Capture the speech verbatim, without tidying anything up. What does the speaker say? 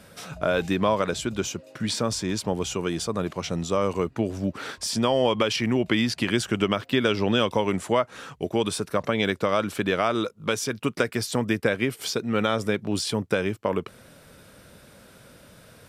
Euh, des morts à la suite de ce puissant séisme. On va surveiller ça dans les prochaines heures pour vous. Sinon, ben, chez nous, au pays, ce qui risque de marquer la journée, encore une fois, au cours de cette campagne électorale fédérale, ben, c'est toute la question des tarifs, cette menace d'imposition de tarifs par le